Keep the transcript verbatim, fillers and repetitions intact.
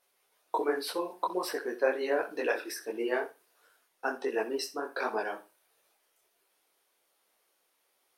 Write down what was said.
Comenzó como secretaria de la Fiscalía ante la misma Cámara.